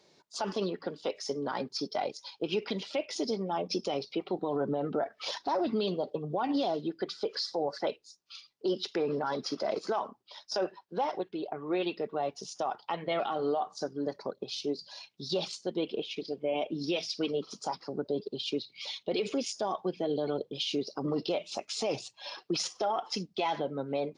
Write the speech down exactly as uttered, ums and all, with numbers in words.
something you can fix in ninety days. If you can fix it in ninety days, people will remember it. That would mean that in one year, you could fix four things, each being ninety days long. So that would be a really good way to start. And there are lots of little issues. Yes, the big issues are there. Yes, we need to tackle the big issues. But if we start with the little issues and we get success, we start to gather momentum.